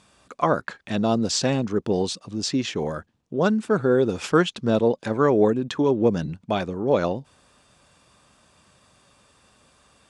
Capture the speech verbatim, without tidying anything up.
arc and on the sand ripples of the seashore, won for her the first medal ever awarded to a woman by the Royal